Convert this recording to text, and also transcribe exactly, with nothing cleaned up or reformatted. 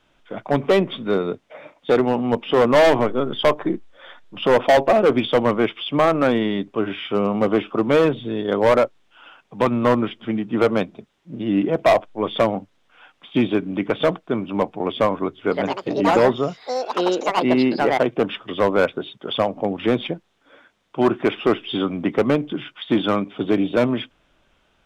contentes de ser uma, uma pessoa nova, só que começou a faltar, eu vi só uma vez por semana e depois uma vez por mês e agora abandonou-nos definitivamente. E, epá, a população precisa de dedicação, porque temos uma população relativamente idosa e, epá, e temos que resolver esta situação com urgência, porque as pessoas precisam de medicamentos, precisam de fazer exames,